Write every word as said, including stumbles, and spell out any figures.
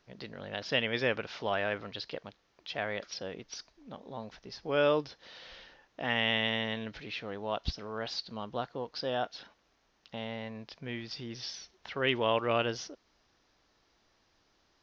It didn't really matter. So anyway, I was able to fly over and just get my chariot, so it's not long for this world. And I'm pretty sure he wipes the rest of my Black Orcs out and moves his three Wild Riders